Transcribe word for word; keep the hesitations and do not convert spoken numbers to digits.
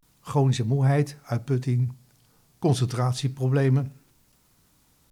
chronische moeheid, uitputting, concentratieproblemen.